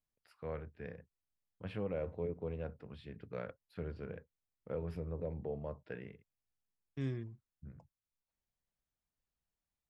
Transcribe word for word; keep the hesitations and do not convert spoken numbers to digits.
使われて、まあ、将来はこういう子になってほしいとか、それぞれ親御さんの願望もあったり、うん。うん、